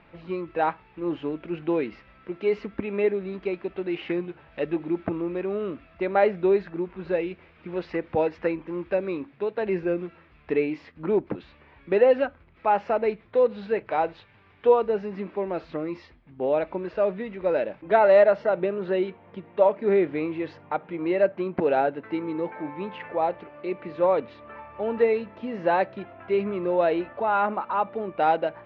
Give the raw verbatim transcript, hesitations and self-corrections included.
de entrar nos outros dois. Porque esse primeiro link aí que eu tô deixando é do grupo número um. Tem mais dois grupos aí que você pode estar entrando também, totalizando três grupos. Beleza? Passado aí todos os recados, todas as informações, bora começar o vídeo, galera. Galera, sabemos aí que Tokyo Revengers, a primeira temporada, terminou com vinte e quatro episódios, onde aí Kisaki terminou aí com a arma apontada